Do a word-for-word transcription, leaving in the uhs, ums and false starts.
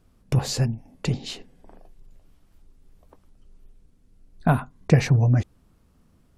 不生正心啊！这是我们